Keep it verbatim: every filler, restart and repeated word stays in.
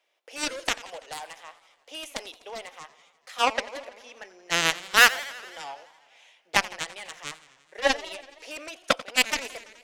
พี่รู้จักมาหมดแล้วนะคะพี่สนิทด้วยนะคะเขาเป็นเพื่อนกับพี่มันนานมากคุณน้องดังนั้นเนี่ยนะคะเรื่องนี้พี่ไม่จบง่ายๆแค่นี้